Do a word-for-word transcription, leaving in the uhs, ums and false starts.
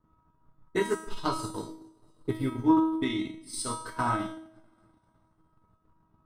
Is it possible, if you would be so kind,